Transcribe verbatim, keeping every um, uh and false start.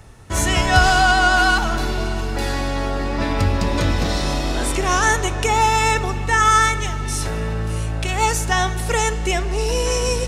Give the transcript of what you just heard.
Señor, más grande que montañas que están frente a mí.